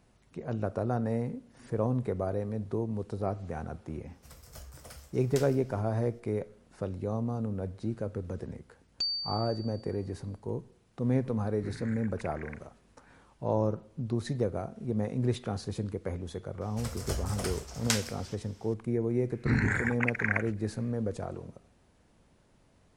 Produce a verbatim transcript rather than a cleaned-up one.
कि अल्लाह ताला ने फ़िरौन के बारे में दो मुतज़ाद बयानात दिए। एक जगह ये कहा है कि फ़ल्यौमा नुनज्जीका बिबदनिक, आज मैं तेरे जिस्म को तुम्हें तुम्हारे जिस्म में बचा लूँगा। और दूसरी जगह, ये मैं इंग्लिश ट्रांसलेशन के पहलू से कर रहा हूँ क्योंकि वहाँ जो उन्होंने ट्रांसलेशन कोट की है वो ये कि तुम तुम्हें मैं तुम्हारे जिस्म में बचा लूँगा।